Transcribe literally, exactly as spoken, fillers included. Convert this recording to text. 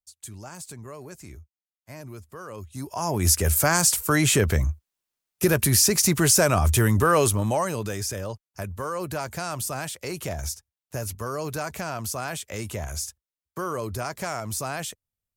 to last and grow with you. And with Burrow, you always get fast, free shipping. Get up to sixty percent off during Burrow's Memorial Day sale at burrow.com slash ACAST. That's burrow.com slash ACAST. burrow.com slash